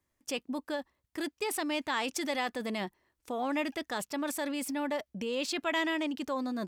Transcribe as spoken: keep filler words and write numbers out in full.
Chequebook കൃത്യസമയത്ത് അയച്ചുതരാത്തതിന് ഫോണെടുത്ത് customer സർവീസിനോട് ദേഷ്യപ്പെടാനാണ് എനിക്ക് തോന്നുന്നത്.